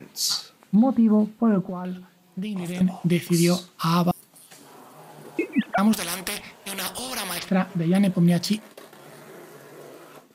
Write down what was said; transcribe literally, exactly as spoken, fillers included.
motivo por el cual Diniren decidió abandonar. Estamos delante de una obra maestra de Jan Nepomniachtchi